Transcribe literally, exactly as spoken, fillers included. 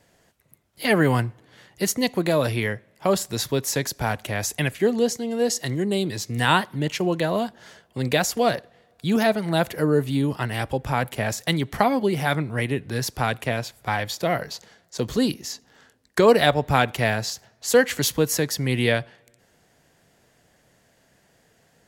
Hey everyone, it's Nick Wagella here, host of the Split Six podcast, and if you're listening to this and your name is not Mitchell Wagella, well then guess what? You haven't left a review on Apple Podcasts, and you probably haven't rated this podcast five stars. So please, go to Apple Podcasts, search for Split Six Media,